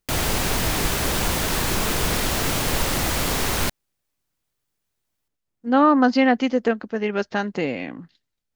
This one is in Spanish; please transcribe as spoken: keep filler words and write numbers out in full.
No, más bien a ti te tengo que pedir bastante.